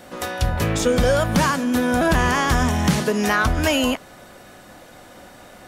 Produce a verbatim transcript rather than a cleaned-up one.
So look right in her eye, but not me.